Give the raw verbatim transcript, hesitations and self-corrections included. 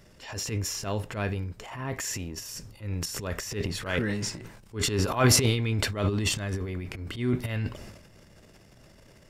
testing self-driving taxis in select cities, right? Crazy. Which is obviously aiming to revolutionize the way we compute. And